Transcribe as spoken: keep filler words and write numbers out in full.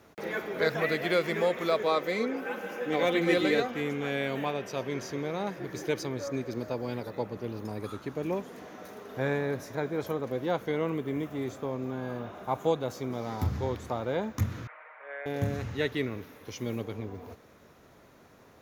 Έχουμε τον κύριο Δημόπουλο από Αβίν. Μεγάλη νίκη για την ε, ομάδα της Αβίν σήμερα. Επιστρέψαμε στις νίκες μετά από ένα κακό αποτέλεσμα για το κύπελο. Ε, συγχαρητήρια σε όλα τα παιδιά. Αφιερώνουμε την νίκη στον ε, Απόντα σήμερα, coach Ταρέ, ε, για εκείνον το σημερινό παιχνίδι.